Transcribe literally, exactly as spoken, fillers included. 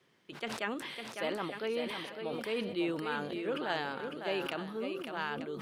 thì chắc chắn sẽ là một cái một cái điều mà rất là gây cảm hứng và được